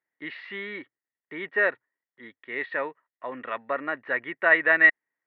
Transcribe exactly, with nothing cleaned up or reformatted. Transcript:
ಇಶ್ಶೀ teacher, ಈ ಕೇಶವ್ ಅವ್ನ್ ರಬ್ಬರ್ನ ಜಗೀತಾ ಇದ್ದಾನೆ.